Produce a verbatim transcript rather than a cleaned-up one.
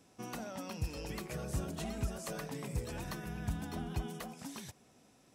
Because of Jesus I live.